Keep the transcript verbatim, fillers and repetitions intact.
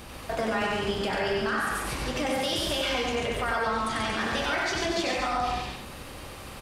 The My Beauty Diary masks because they stay hydrated for a long time and they are cheap and cheerful.